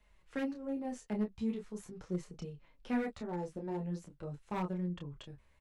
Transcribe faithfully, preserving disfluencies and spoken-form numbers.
Friendliness and a beautiful simplicity characterize the manners of both father and daughter.